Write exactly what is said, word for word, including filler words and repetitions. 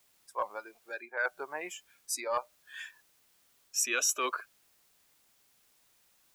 van velünk Veri Erdöme is. Szia! Sziasztok!